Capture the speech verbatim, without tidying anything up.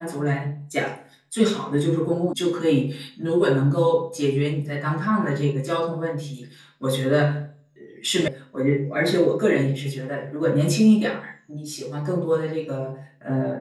头来讲，最好的就是公共就可以，如果能够解决你在downtown的这个交通问题，我觉得是，我觉而且我个人也是觉得，如果年轻一点儿，你喜欢更多的这个呃。